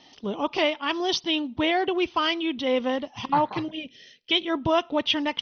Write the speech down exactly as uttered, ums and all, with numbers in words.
Okay, I'm listening. Where do we find you, David? How can we get your book? What's your next